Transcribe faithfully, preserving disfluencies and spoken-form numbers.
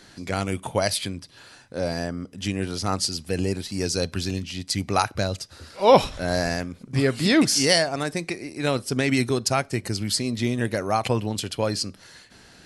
Ngannou questioned um, Junior Dos Santos' validity as a Brazilian Jiu-Jitsu black belt. Oh, um, the abuse. Yeah, and I think, you know, it's maybe a good tactic because we've seen Junior get rattled once or twice, and